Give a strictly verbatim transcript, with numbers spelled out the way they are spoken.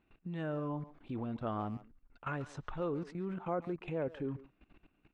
"No," he went on, "I suppose you'd hardly care to."